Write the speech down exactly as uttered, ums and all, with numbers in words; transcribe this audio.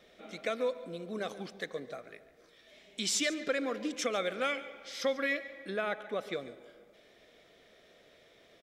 practicado ningún ajuste contable. Y siempre hemos dicho la verdad sobre la actuación.